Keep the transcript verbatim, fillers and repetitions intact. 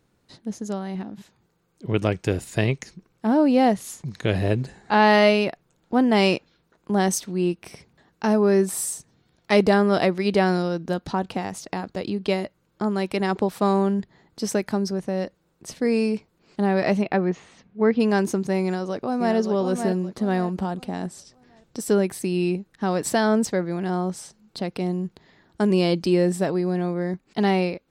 This is all I have. Would like to thank. Oh, yes. Go ahead. I, one night last week, I was, I download, I re-downloaded the podcast app that you get on like an Apple phone, just like comes with it. It's free. And I, I think I was working on something and I was like, oh, I might yeah, as well like, listen like, to my own podcast just to like see how it sounds for everyone else, check in on the ideas that we went over. And I,